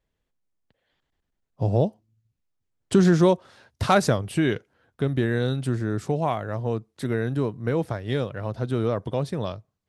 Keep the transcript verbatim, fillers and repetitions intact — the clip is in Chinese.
哦，就是说他想去跟别人就是说话，然后这个人就没有反应，然后他就有点不高兴了。